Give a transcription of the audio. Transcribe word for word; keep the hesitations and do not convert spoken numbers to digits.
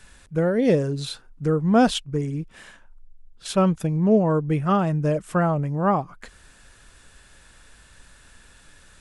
there is, there must be, something more behind that frowning rock.